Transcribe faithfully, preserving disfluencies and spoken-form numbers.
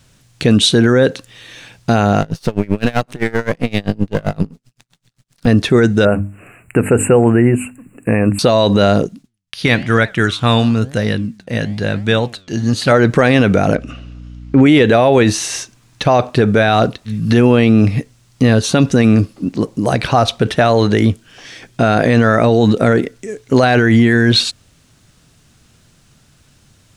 consider it. Uh, so we went out there and um, and toured the the facilities and saw the camp director's home that they had had uh, built and started praying about it. We had always talked about doing, you know, something like hospitality uh, in our old, our latter years.